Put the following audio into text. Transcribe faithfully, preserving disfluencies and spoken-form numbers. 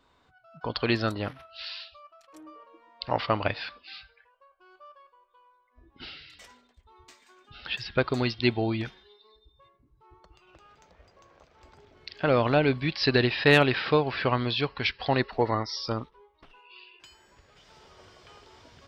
contre les Indiens. Enfin bref. Je sais pas comment ils se débrouillent. Alors là, le but c'est d'aller faire les forts au fur et à mesure que je prends les provinces.